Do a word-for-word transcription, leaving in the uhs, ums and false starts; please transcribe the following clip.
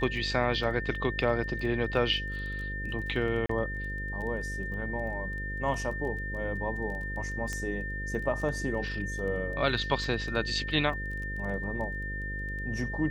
peau du singe, arrêter le coca, arrêter le grignotage. Donc euh, ouais. Ah ouais, c'est vraiment... Non, chapeau, ouais, bravo. Franchement, c'est c'est pas facile en plus. Euh... Ouais, le sport, c'est c'est de la discipline, hein. Ouais, vraiment. Du coup,